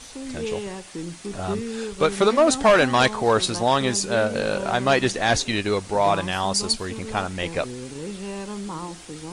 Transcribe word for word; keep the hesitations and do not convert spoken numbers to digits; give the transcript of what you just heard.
potential. Um, but for the most part in my course, as long as uh, I might just ask you to do a broad analysis where you can kind of make up